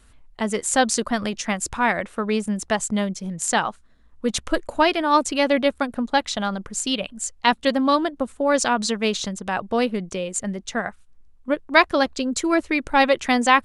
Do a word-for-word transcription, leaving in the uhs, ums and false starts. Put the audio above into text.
as it subsequently transpired for reasons best known to himself, which put quite an altogether different complexion on the proceedings. After the moment before his observations about boyhood days and the turf, re recollecting two or three private transactions